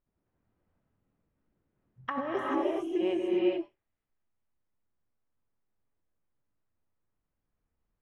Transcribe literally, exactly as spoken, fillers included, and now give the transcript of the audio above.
A ver, sí, sí, sí.